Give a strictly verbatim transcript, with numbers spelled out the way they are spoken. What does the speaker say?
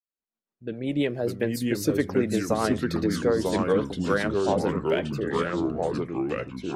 The medium has the been medium specifically has been designed specifically to discourage the growth of gram-positive bacteria.